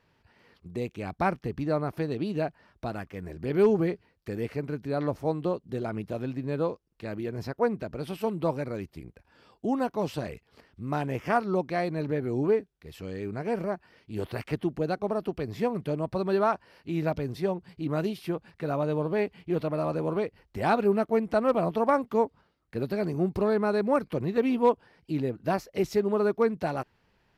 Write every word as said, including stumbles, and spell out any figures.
de que aparte pida una fe de vida para que en el B B V te dejen retirar los fondos de la mitad del dinero que había en esa cuenta. Pero eso son dos guerras distintas. Una cosa es manejar lo que hay en el B B V, que eso es una guerra, y otra es que tú puedas cobrar tu pensión. Entonces nos podemos llevar y la pensión, y me ha dicho que la va a devolver, y otra me la va a devolver. Te abre una cuenta nueva en otro banco, que no tenga ningún problema de muertos ni de vivos, y le das ese número de cuenta a la